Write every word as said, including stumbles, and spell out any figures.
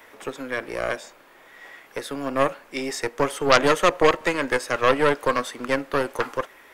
en realidad es, es un honor, y dice, por su valioso aporte en el desarrollo del conocimiento del comportamiento.